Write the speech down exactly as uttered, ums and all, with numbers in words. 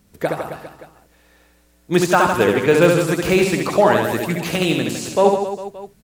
God. Let me stop there, because as was the case in Corinth, if you came and spoke